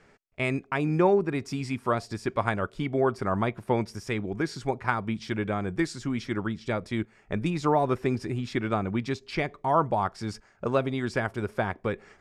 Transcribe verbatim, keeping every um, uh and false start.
And I know that it's easy for us to sit behind our keyboards and our microphones to say, well, this is what Kyle Beach should have done, and this is who he should have reached out to, and these are all the things that he should have done. And we just check our boxes eleven years after the fact. But